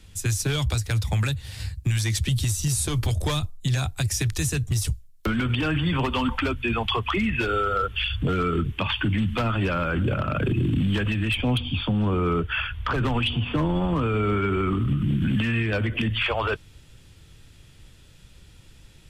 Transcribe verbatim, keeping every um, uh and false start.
Ses sœurs, Pascal Tremblay, nous explique ici ce pourquoi il a accepté cette mission. Le bien vivre dans le club des entreprises, euh, euh, parce que d'une part il y a, il y a, il y a des échanges qui sont euh, très enrichissants euh, les, avec les différents